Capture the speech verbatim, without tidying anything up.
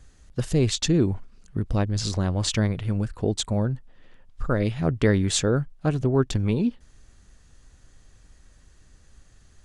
"The face, too," replied Missus Lamel, staring at him with cold scorn. "Pray, how dare you, sir, utter the word to me?"